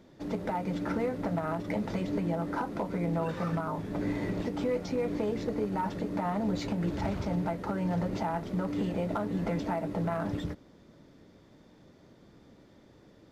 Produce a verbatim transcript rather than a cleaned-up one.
Stick baggage clear of the mask and place the yellow cup over your nose and mouth. Secure it to your face with an elastic band which can be tightened by pulling on the tabs located on either side of the mask.